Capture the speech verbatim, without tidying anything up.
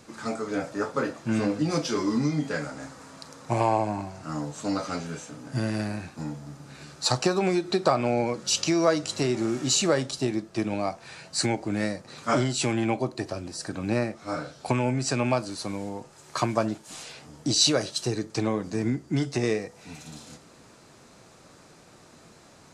感覚じゃなくて、やっぱりその命を生むみたいなね、うん、ああのそんな感じですよね。えーうん、先ほども言ってたあの地球は生きている、石は生きているっていうのがすごくね、はい、印象に残ってたんですけどね、はい、このお店のまずその看板に石は生きているっていうので見て、